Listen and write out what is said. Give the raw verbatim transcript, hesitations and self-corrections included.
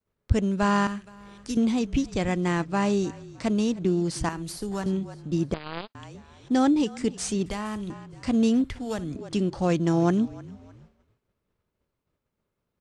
เพิ่นว่ากินให้พิจารณาไว้คะเนดูสามส่วนดีดานอนให้ขึ้นสีด้านคะนิ้งทวนจึงคอยนอน